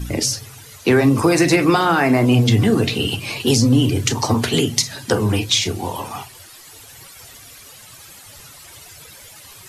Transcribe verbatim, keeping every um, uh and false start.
Your inquisitive mind and ingenuity is needed to complete the ritual.